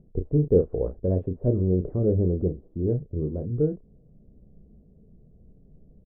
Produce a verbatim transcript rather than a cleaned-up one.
To think, therefore, that I should suddenly encounter him again here in Roulettenberg,